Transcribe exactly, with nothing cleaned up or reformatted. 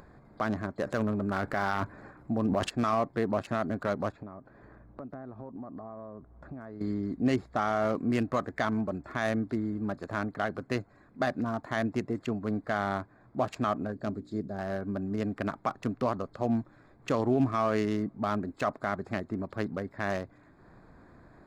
បញ្ហាតាក់ទងនឹងដំណើរការមុនបោះឆ្នោតពេលបោះឆ្នោតនិងក្រោយបោះឆ្នោតប៉ុន្តែរហូតមកដល់ថ្ងៃនេះតើមានប្រតិកម្មបន្ថែមពីមជ្ឈដ្ឋានក្រៅប្រទេសបែបណាថែមទៀតទេជុំវិញការបោះឆ្នោតនៅកម្ពុជាដែលមិនមានគណៈបកជំទាស់ដ៏ធំចូលរួមហើយបានបញ្ចប់ការពីថ្ងៃទីម្ភៃបីខែ